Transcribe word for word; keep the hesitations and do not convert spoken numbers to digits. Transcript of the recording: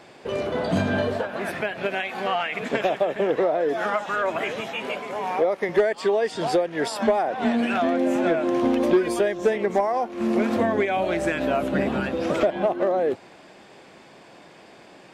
We spent the night in line. Right. We're up early. Well, congratulations on your spot. Yeah, no, it's, uh, do the same thing tomorrow? That's where we always end up, pretty much. All right.